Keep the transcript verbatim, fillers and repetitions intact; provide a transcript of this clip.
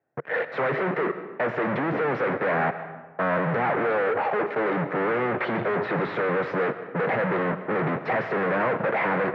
So I think that as they do things like that, um, that will hopefully bring people to the service that, that have been maybe testing it out but haven't